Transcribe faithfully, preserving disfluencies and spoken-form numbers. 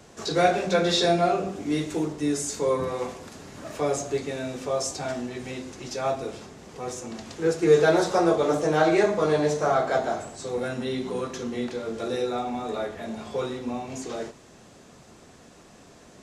Tibetan traditional, we put this for uh, first beginning, first time we meet each other personally. Los tibetanos cuando conocen a alguien ponen esta kata. So when we go to meet uh, Dalai Lama, like and holy monks, like